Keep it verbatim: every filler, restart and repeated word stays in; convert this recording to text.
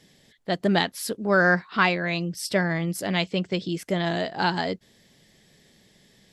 that the Mets were hiring Stearns, and I think that he's going to uh,